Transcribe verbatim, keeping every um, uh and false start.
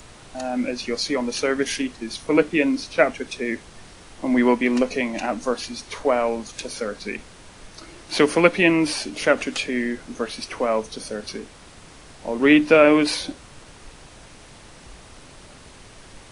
um, as you'll see on the service sheet, is Philippians chapter two, and we will be looking at verses twelve to thirty. So Philippians chapter two, verses twelve to thirty. I'll read those.